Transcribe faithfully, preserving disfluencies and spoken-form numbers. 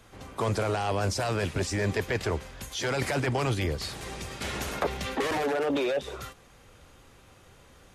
contra la avanzada del presidente Petro. Señor alcalde, buenos días. Muy buenos días.